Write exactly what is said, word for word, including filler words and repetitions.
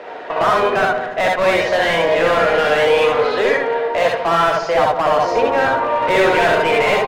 Franca e poi essere un giorno in su e farsi al palazzino e un giardinetto.